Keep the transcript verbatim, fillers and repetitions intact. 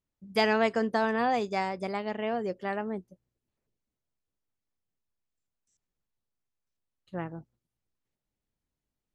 Ya no me contaba nada y ya, ya le agarré odio, claramente. Claro.